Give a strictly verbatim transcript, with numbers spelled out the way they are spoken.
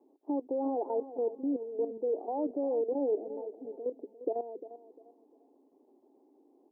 How glad I shall be when they all go away and I can go to bed.